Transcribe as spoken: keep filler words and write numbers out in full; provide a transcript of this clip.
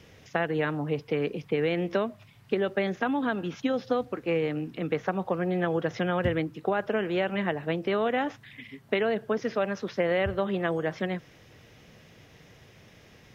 digamos, este, este evento, que lo pensamos ambicioso porque empezamos con una inauguración ahora el veinticuatro, el viernes a las veinte horas, pero después eso van a suceder dos inauguraciones